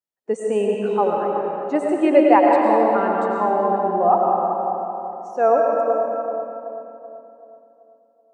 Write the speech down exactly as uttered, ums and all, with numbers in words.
the same coloring, just to give it that tone-on-tone look. So